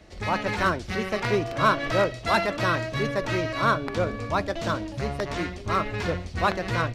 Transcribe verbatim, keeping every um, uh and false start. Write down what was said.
Watch your tongue, piece of treat, ah, good. Watch your tongue, piece of treat, ah, good. Watch your tongue, piece of treat, ah, good. Watch your tongue.